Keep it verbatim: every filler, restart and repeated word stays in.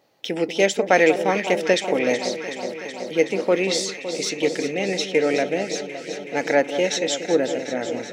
Και βουτιές στο παρελθόν και αυτές πολλές, γιατί χωρίς τις συγκεκριμένες χειρολαβές να κρατιέσαι σκούρα τα πράγματα.